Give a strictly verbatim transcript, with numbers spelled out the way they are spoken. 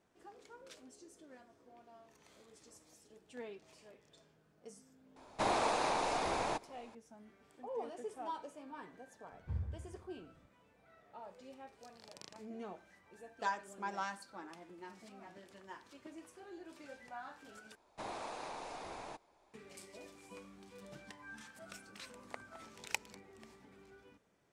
Come from? It was just around the corner. It was just sort of draped. draped. Is tag is on. Oh, this is top. Not the same one. That's right. This is a queen. Oh, do you have one that happened? No. Is that the That's my last one. I have nothing oh. other than that. Because it's got a little bit of marking.